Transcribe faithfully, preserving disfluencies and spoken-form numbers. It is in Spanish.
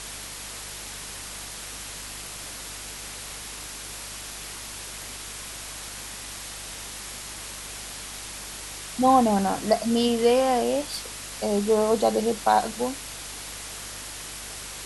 No, no, no. La- mi idea es, eh, yo ya dejé pago